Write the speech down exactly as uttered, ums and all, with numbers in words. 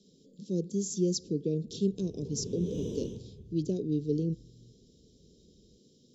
for this year's program came out of his own pocket without revealing